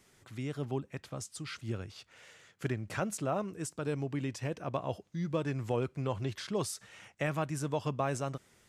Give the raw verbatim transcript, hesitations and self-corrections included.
wäre wohl etwas zu schwierig. Für den Kanzler ist bei der Mobilität aber auch über den Wolken noch nicht Schluss. Er war diese Woche bei Sandra